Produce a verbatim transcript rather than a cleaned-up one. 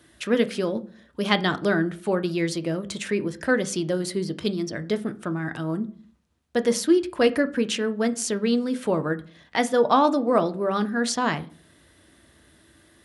To ridicule, we had not learned, forty years ago, to treat with courtesy those whose opinions are different from our own. But the sweet Quaker preacher went serenely forward, as though all the world were on her side.